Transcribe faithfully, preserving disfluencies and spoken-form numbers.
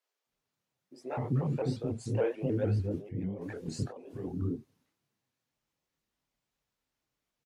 He is now a professor at State University of New York at Stony Brook.